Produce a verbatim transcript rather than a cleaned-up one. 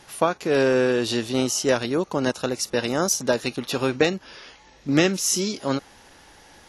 fois que je viens ici à Rio connaître l'expérience d'agriculture urbaine, même si on